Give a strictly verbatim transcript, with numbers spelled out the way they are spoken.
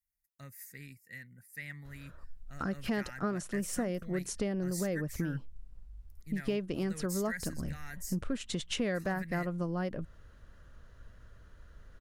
of faith and family. Uh, I can't God, honestly say it would stand in the way with me. He know, gave the answer reluctantly and pushed his chair back out of the light of